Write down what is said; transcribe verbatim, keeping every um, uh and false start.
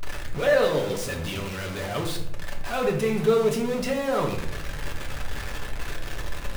"Well," said the owner of the house, "how did things go with you in town?"